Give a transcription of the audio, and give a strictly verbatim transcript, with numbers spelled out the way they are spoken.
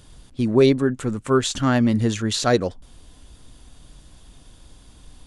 He wavered for the first time in his recital.